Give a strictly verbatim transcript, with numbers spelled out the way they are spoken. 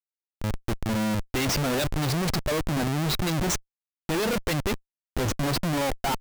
de esa manera pues nos hemos topado con algunos clientes que de repente pues no se nota